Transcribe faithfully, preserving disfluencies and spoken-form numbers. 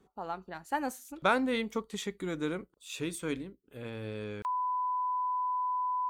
falan filan. Sen nasılsın? Ben de iyiyim. Çok teşekkür ederim. Şey söyleyeyim. Ee...